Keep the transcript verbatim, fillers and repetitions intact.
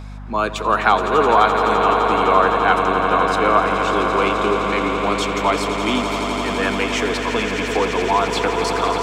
much or how little I clean up the yard after the dogs go. I usually wait, do it maybe once or twice a week, and then make sure it's clean before the lawn service comes.